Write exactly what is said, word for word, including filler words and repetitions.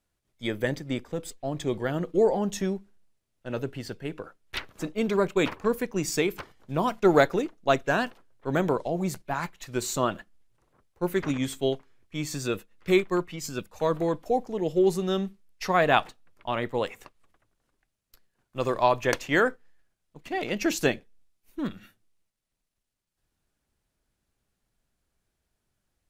the event of the eclipse onto a ground or onto another piece of paper. It's an indirect way, perfectly safe, not directly like that. Remember, always back to the sun. Perfectly useful pieces of paper, pieces of cardboard, poke little holes in them. Try it out on April eighth. Another object here. Okay, interesting. Hmm.